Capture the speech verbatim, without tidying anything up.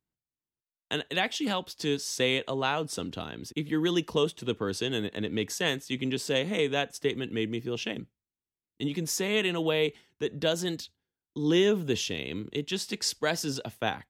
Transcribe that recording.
And it actually helps to say it aloud sometimes. If you're really close to the person and, and it makes sense, you can just say, hey, that statement made me feel shame. And you can say it in a way that doesn't live the shame. It just expresses a fact.